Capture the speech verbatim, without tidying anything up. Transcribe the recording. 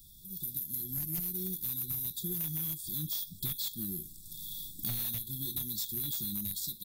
I got my wood ready, and I got a two and a half inch deck screw. And I'll give you a demonstration, and I'll sit